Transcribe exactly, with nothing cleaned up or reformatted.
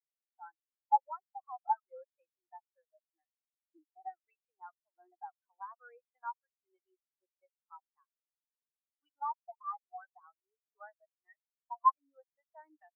that wants to help our real estate investor listeners, consider reaching out to learn about collaboration opportunities with this podcast. We'd love to add more value to our listeners by having you assist our investors